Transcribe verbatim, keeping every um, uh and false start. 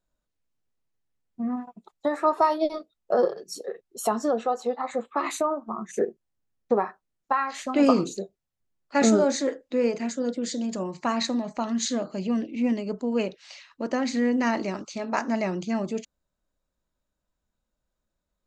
嗯，其实说发音，呃，其实详细的说，其实它是发声方式，是吧？发声方对，式。他说的嗯是，对，他说的就是那种发声的方式和用运的一个部位。我当时那两天吧，那两天我就